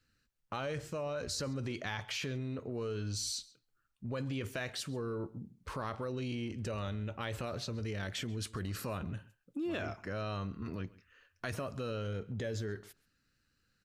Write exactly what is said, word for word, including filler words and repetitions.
I thought some of the action was, when the effects were properly done, I thought some of the action was pretty fun. Yeah. Like, um, like I thought the desert